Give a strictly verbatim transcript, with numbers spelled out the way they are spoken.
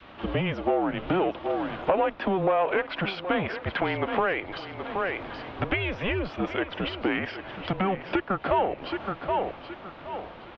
The V's have already built, I like to allow extra space between the frames. The Bees use this extra space to build thicker combs.